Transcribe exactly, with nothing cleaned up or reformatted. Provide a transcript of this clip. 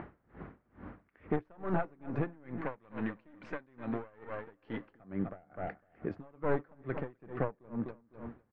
If someone has a continuing problem and you keep sending them away, they keep coming back. It's not a very complicated problem.